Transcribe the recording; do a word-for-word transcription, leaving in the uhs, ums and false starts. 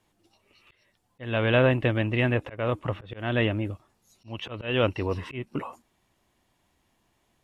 En la velada intervendrían destacados profesionales y amigos, muchos de ellos antiguos discípulos.